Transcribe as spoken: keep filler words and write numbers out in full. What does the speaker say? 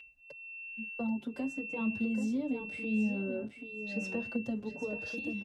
Bah, en tout cas, c'était un plaisir et puis euh, j'espère que tu as beaucoup appris.